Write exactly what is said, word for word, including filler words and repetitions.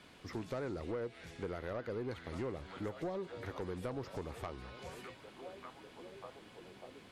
consultar en la web de la Real Academia Española, lo cual recomendamos con afán.